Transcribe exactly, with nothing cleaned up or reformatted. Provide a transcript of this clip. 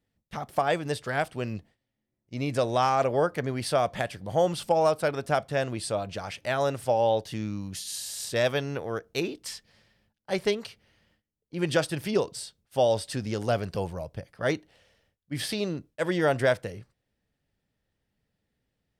top five in this draft when he needs a lot of work. I mean, we saw Patrick Mahomes fall outside of the top ten. We saw Josh Allen fall to seven or eight, I think. Even Justin Fields falls to the eleventh overall pick, right? We've seen every year on draft day,